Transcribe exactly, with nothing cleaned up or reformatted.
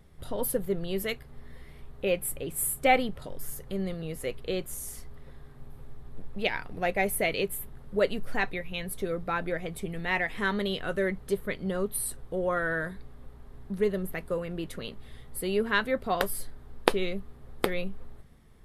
pulse of the music. It's a steady pulse in the music. It's, yeah, like I said, it's what you clap your hands to or bob your head to, no matter how many other different notes or rhythms that go in between. So you have your pulse, two, three,